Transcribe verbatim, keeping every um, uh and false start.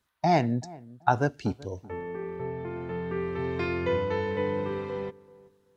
and other people.